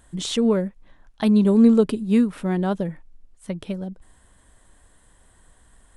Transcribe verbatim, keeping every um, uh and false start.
Sure, I need only look at you for another, said Caleb.